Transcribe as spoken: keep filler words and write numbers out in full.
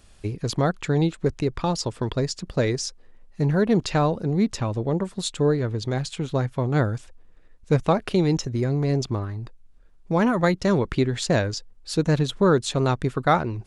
As Mark journeyed with the apostle from place to place and heard him tell and retell the wonderful story of his master's life on earth, the thought came into the young man's mind, why not write down what Peter says, so that his words shall not be forgotten?